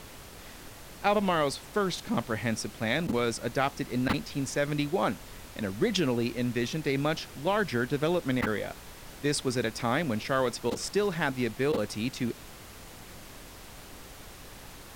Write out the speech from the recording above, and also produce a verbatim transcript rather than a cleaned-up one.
Albemarle's first comprehensive plan was adopted in nineteen seventy-one and originally envisioned a much larger development area. This was at a time when Charlottesville still had the ability to